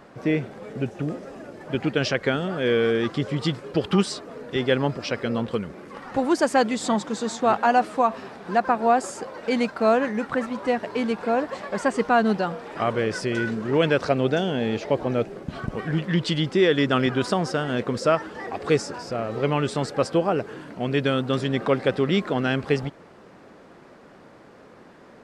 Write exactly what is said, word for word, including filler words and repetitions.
De tout, de tout un chacun, euh, et qui est utile pour tous et également pour chacun d'entre nous. Pour vous, ça, ça a du sens, que ce soit à la fois la paroisse et l'école, le presbytère et l'école, ça, c'est pas anodin. Ah ben, c'est loin d'être anodin, et je crois qu'on a l'utilité, elle est dans les deux sens, hein, comme ça. Après, ça a vraiment le sens pastoral. On est dans une école catholique, on a un presbytère.